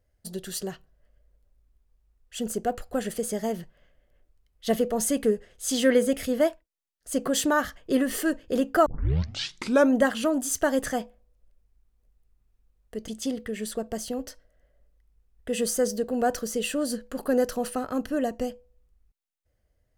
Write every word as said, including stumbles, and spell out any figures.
de tout cela. Je ne sais pas pourquoi je fais ces rêves. J'avais pensé que, si je les écrivais, ces cauchemars et le feu et les corps, l'homme d'argent disparaîtraient. Peut-il que je sois patiente, que je cesse de combattre ces choses pour connaître enfin un peu la paix.